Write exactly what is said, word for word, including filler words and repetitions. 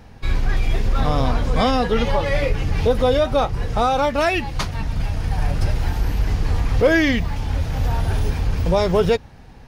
Yoga, yoga. Ah, right, right. Right. Bye, boy.